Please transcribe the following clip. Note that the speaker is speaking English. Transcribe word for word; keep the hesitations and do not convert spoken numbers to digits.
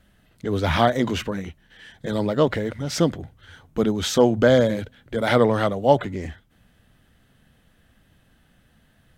It was a high ankle sprain. And I'm like, okay, that's simple. But it was so bad that I had to learn how to walk again.